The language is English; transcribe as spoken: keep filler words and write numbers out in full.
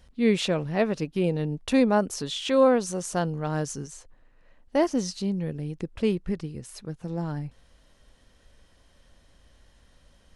You shall have it again in two months as sure as the sun rises. That is generally the plea piteous with a lie.